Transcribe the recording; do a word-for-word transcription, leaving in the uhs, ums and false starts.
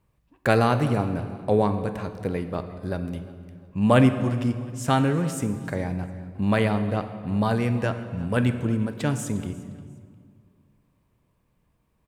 ꯀꯂꯥꯗ ꯌꯥꯝꯅ ꯑꯋꯥꯡꯕ ꯊꯥꯛꯇ ꯂꯩꯕ ꯂꯝꯅꯤ꯫ ꯃꯅꯤꯄꯨꯔꯒꯤ ꯁꯥꯟꯅꯔꯣꯏꯁꯤꯡ ꯀꯌꯥꯅ ꯃꯌꯥꯝꯗ ꯃꯥꯂꯦꯝꯗ ꯃꯅꯤꯄꯨꯔꯤ ꯃꯆꯥꯁꯤꯡꯒꯤ